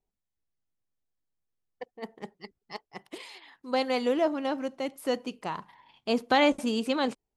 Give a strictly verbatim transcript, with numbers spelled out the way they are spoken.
Bueno, el lulo es una fruta exótica. Es parecidísima al